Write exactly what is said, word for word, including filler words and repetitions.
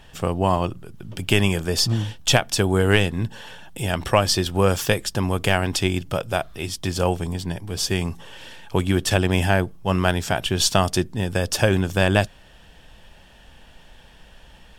for a while at the beginning of this mm. chapter we're in. Yeah, and prices were fixed and were guaranteed, but that is dissolving, isn't it? We're seeing, or you were telling me how one manufacturer started, you know, their tone of their letter